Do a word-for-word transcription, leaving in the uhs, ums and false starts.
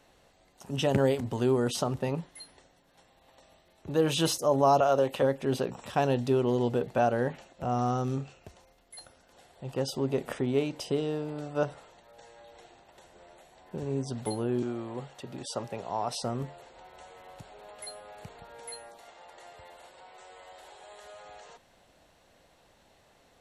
generate blue or something. There's just a lot of other characters that kind of do it a little bit better. Um, I guess we'll get creative. Who needs blue to do something awesome?